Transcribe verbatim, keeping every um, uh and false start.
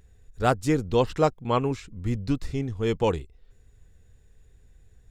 রাজ্যের দশ লাখ মানুষ বিদ্যুৎহীন হয়ে পড়ে